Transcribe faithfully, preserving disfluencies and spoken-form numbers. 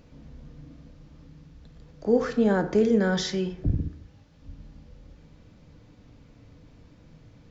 кухня отель нашей